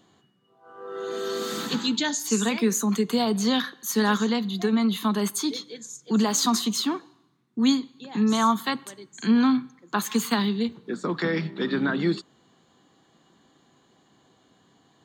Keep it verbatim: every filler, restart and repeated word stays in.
C'est vrai que s'entêter à dire « cela relève du domaine du fantastique » ou de la science-fiction, oui, mais en fait, non, parce que c'est arrivé.